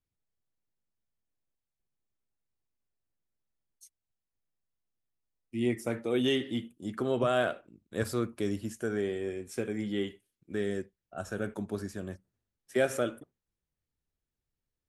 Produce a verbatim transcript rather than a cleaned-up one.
Sí, exacto. Oye, ¿y, y cómo va eso que dijiste de ser D J, de hacer composiciones? ¿Sí has sal-